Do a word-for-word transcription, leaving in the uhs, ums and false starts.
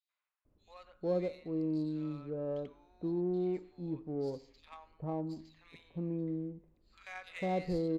What when the two if Tom means happy